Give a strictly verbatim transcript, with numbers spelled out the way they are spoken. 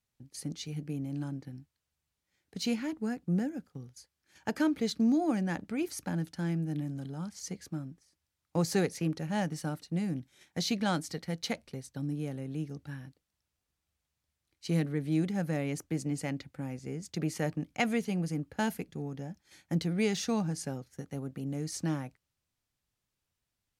since she had been in London. But she had worked miracles, accomplished more in that brief span of time than in the last six months. Or so it seemed to her this afternoon, as she glanced at her checklist on the yellow legal pad. She had reviewed her various business enterprises to be certain everything was in perfect order and to reassure herself that there would be no snag.